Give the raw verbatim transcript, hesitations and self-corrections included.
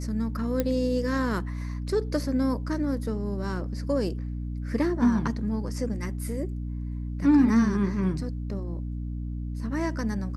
その香りがちょっとその彼女はすごいフラワー、うん、あともうすぐ夏だから、うんうんうんうん、ちょっと爽やかなの